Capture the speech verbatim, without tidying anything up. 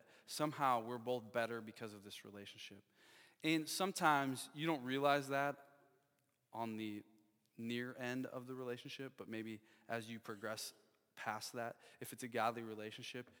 somehow we're both better because of this relationship. And sometimes you don't realize that on the near end of the relationship, but maybe as you progress past that, if it's a godly relationship,